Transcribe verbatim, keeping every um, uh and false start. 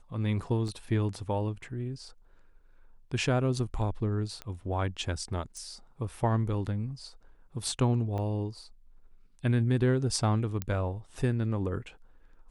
on the enclosed fields of olive trees, the shadows of poplars, of wide chestnuts, of farm buildings, of stone walls, and in midair the sound of a bell, thin and alert,